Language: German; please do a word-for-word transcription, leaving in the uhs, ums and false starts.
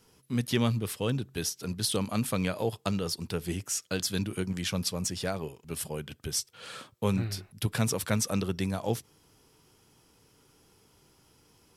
mit jemandem befreundet bist, dann bist du am Anfang ja auch anders unterwegs, als wenn du irgendwie schon zwanzig Jahre befreundet bist. Und hm. du kannst auf ganz andere Dinge aufbauen.